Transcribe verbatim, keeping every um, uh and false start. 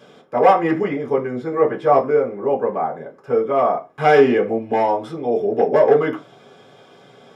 แต่ว่ามีผู้หญิงอีกคนหนึ่งซึ่งรับผิดชอบเรื่องโรคระบาดเนี่ยเธอก็ให้มุมมองซึ่งโอ้โหบอกว่าโอ้ไม่